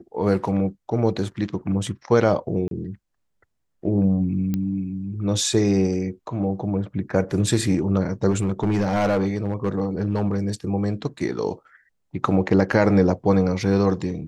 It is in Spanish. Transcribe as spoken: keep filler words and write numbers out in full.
a ver, ¿cómo, cómo te explico? Como si fuera un, un, no sé cómo, cómo explicarte, no sé si una, tal vez una comida árabe, no me acuerdo el nombre en este momento, quedó, y como que la carne la ponen alrededor de,